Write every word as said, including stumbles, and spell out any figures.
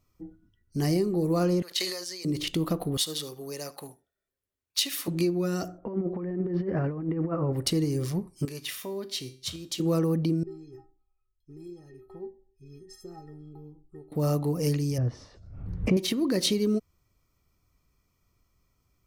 naye ng'olwaleero kigaziye ne kituuka ku busozi obuwerako. Kifugibwa omukulembeze alondebwa obutereevu ng'ekifo kye kiyitibwa Loodi Mmeeya. Mmeeya aliko ye Ssaalongo Lukwago Erias. Ekibuga kirimu